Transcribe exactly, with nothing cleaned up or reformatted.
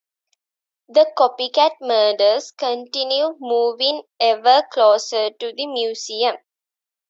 The copycat murders continue, moving ever closer to the museum.